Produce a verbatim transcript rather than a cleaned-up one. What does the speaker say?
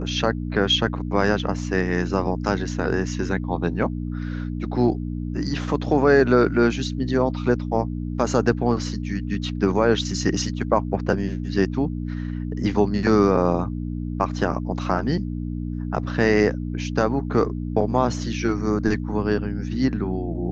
chaque, chaque voyage a ses avantages et sa- et ses inconvénients. Du coup, il faut trouver le, le juste milieu entre les trois. Enfin, ça dépend aussi du, du type de voyage. Si c'est, si tu pars pour t'amuser et tout, il vaut mieux euh, partir entre amis. Après, je t'avoue que pour moi, si je veux découvrir une ville ou